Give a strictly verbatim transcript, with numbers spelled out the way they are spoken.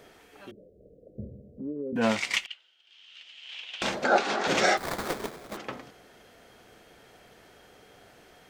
You would, uh...